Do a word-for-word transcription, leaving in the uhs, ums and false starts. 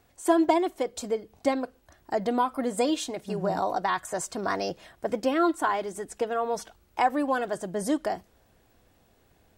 some benefit to the dem uh, democratization, if you mm-hmm. will, of access to money. But the downside is it's given almost every one of us a bazooka